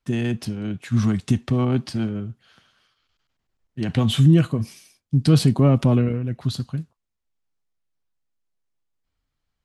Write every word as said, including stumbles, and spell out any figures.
tête, euh, tu joues avec tes potes. euh, Il y a plein de souvenirs, quoi. Et toi, c'est quoi, à part le- la course après?